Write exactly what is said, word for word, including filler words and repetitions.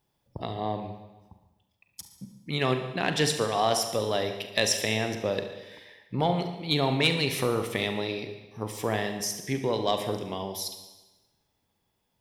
Um, you know, not just for us, but like as fans, but mon- you know, mainly for her family, her friends, the people that love her the most.